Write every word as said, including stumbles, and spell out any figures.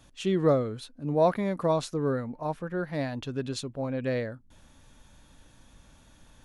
She rose, and walking across the room, offered her hand to the disappointed heir.